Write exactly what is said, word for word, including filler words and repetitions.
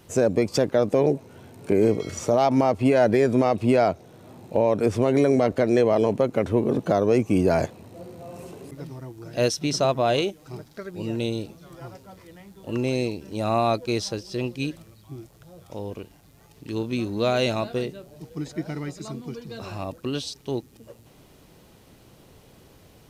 से अपेक्षा करता हूँ कि शराब माफिया, रेत माफिया और स्मगलिंग करने वालों पर कठोर कार्रवाई की जाए। एसपी साहब आए, उनने उनने यहाँ आके सत्संग की और जो भी हुआ है यहाँ पे पुलिस की कार्रवाई से संतुष्ट। हाँ, पुलिस तो